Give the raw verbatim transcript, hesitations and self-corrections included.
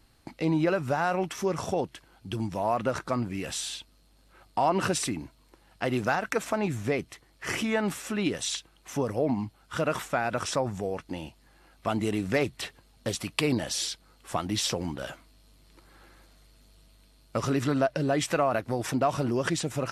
en die hele wêreld voor God doemwaardig kan wees. Aangesien uit die werke van die wet geen vlees voor hom geregverdig sal word nie, want deur die wet is die kennis van die sonde. Nou geliefde luisteraar, ek wil vandag 'n logiese